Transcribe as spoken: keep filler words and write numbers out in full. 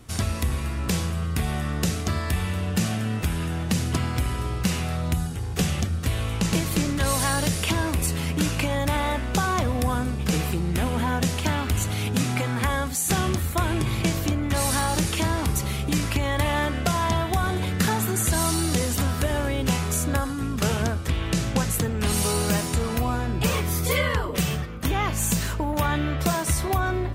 One plus one